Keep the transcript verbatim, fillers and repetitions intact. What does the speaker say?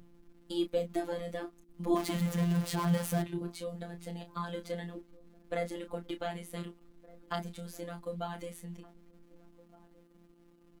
ఈ పెద్ద వరద భూచరిత్రలో చాలా సార్లు వచ్చి ఉండవచ్చనే ఆలోచనను ప్రజలు కొట్టిపారేశారు. అది చూసి నాకు బాధేసింది.